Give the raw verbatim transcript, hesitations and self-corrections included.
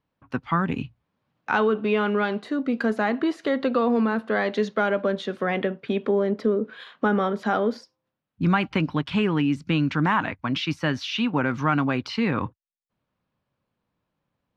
the party. I would be on run too because I'd be scared to go home after I just brought a bunch of random people into my mom's house. You might think LaKaylee's being dramatic when she says she would have run away too.